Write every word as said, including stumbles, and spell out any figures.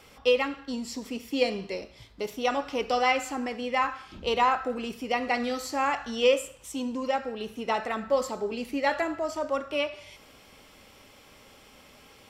eran insuficientes. Decíamos que todas esas medidas era publicidad engañosa y es sin duda publicidad tramposa. Publicidad tramposa porque